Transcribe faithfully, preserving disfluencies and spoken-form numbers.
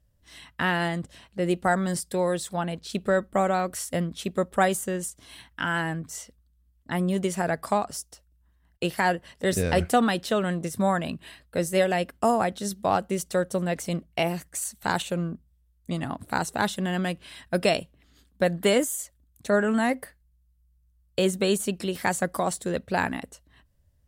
And the department stores wanted cheaper products and cheaper prices. And I knew this had a cost. It had, there's, yeah. I told my children this morning, because they're like, oh, I just bought these turtlenecks in X fashion, you know, fast fashion. And I'm like, okay, but this turtleneck is basically has a cost to the planet.